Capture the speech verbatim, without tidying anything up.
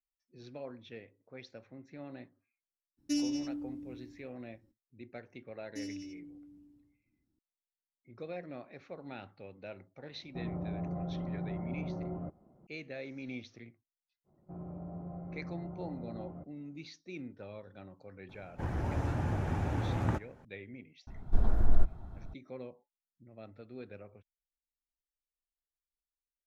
svolge questa funzione con una composizione di particolare rilievo. Il governo è formato dal Presidente del Consiglio dei Ministri e dai ministri, che compongono un distinto organo collegiale chiamato Consiglio dei Ministri. Articolo novantadue della Costituzione.